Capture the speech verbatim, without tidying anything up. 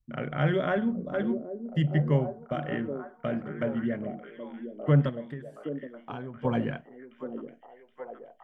Al- Algo, algo, algo típico va- eh, val- valdiviano. Cuéntame, ¿qué es algo por allá?